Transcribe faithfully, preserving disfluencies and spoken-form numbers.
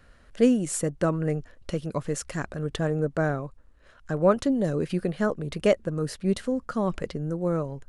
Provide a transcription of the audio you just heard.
"Please," said Dummling, taking off his cap and returning the bow, "I want to know if you can help me to get the most beautiful carpet in the world."